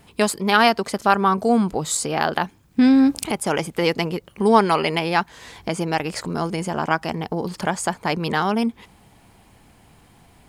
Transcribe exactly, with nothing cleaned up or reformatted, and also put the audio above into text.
Jos ne ajatukset varmaan kumpus sieltä, hmm. että se oli sitten jotenkin luonnollinen ja esimerkiksi kun me oltiin siellä Rakenne Ultrassa, tai minä olin,